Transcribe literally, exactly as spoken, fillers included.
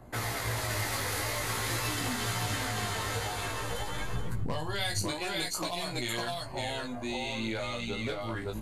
Well, we're actually, well, we're in, actually the in the car here on the uh, delivery.